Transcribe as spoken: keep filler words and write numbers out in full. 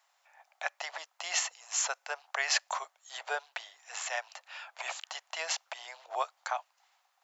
Activities in certain places could even be exempt, with details being worked out.